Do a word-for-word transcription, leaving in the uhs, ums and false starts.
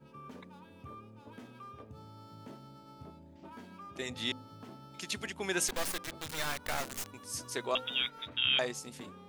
Entendi. Que tipo de comida você gosta de cozinhar em casa? Você gosta de... enfim.